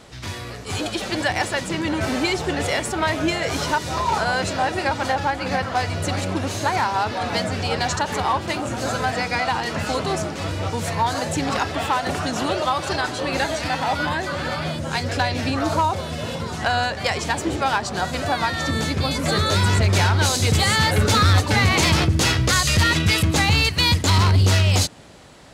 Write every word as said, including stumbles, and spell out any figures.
Ich, ich bin erst seit zehn Minuten hier, ich bin das erste Mal hier. Ich habe äh, schon häufiger von der Party gehört, weil die ziemlich coole Flyer haben. Und wenn sie die in der Stadt so aufhängen, sind das immer sehr geile alte Fotos, wo Frauen mit ziemlich abgefahrenen Frisuren drauf sind. Da habe ich mir gedacht, ich mache auch mal einen kleinen Bienenkorb. Äh, ja, ich lasse mich überraschen. Auf jeden Fall mag ich die Musik und sie setzt sich sehr gerne. Und jetzt